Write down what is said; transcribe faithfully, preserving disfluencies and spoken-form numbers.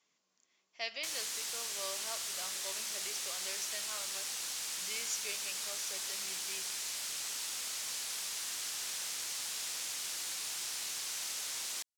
Having the speaker will help the ongoing studies to understand how much this strain can cause certain disease.